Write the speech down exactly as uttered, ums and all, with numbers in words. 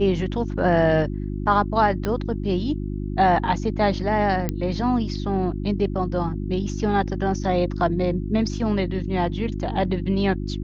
Et je trouve, euh, par rapport à d'autres pays, euh, à cet âge-là, les gens, ils sont indépendants. Mais ici, on a tendance à être, même, même si on est devenu adulte, à devenir un petit